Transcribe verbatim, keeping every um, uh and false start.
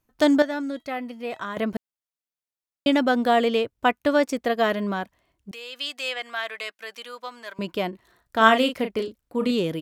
പത്തൊൻപതാം നൂറ്റാണ്ടിന്റെ ആരംഭത്തിൽ ദക്ഷിണ ബംഗാളിലെ പട്ടുവ ചിത്രകാരന്മാർ ദേവീദേവന്മാരുടെ പ്രതിരൂപം നിർമ്മിക്കാൻ കാളീഘട്ടിൽ കുടിയേറി.